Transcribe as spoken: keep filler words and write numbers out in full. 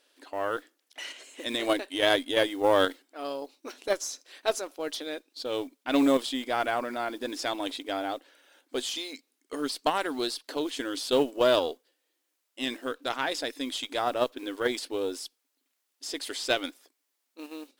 car? And they went, yeah, yeah, you are. Oh, that's that's unfortunate. So I don't know if she got out or not. It didn't sound like she got out. But she, her spotter was coaching her so well. And her the highest I think she got up in the race was sixth or seventh. Mm-hmm.